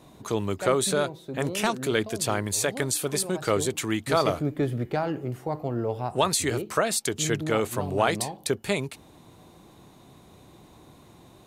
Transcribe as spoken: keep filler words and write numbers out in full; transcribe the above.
mucosa and calculate the time in seconds for this mucosa to recolor. Once you have pressed, it should go from white to pink